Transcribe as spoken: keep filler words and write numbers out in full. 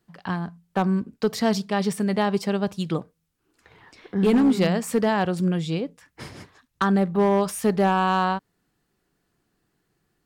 A tam to třeba říká, že se nedá vyčarovat jídlo. Mm. Jenomže se dá rozmnožit, anebo se dá